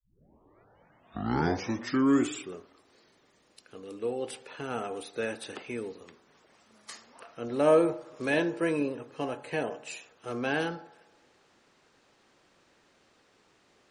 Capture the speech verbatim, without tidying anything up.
Out of Jerusalem. And the Lord's power was there to heal them. And lo, men bringing upon a couch a man